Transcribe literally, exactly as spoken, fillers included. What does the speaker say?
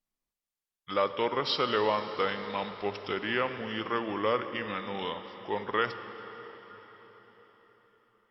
La torre se levanta en mampostería muy irregular y menuda, con restos